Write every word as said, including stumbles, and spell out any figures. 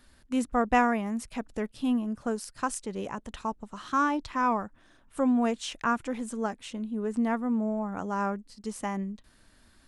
These barbarians kept their king in close custody at the top of a high tower, from which, after his election, he was never more allowed to descend.